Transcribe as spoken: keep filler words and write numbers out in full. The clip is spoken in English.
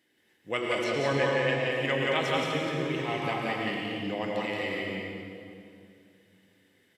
Well, let's storm it, and, you know, that's what we have that many non-paying